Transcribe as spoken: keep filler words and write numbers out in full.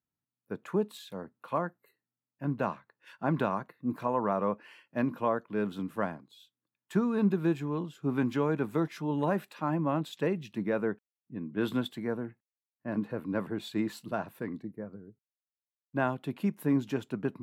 The twits are Clark and Doc. I'm Doc in Colorado, and Clark lives in France. Two individuals who've enjoyed a virtual lifetime on stage together, in business together, and have never ceased laughing together. Now, to keep things just a bit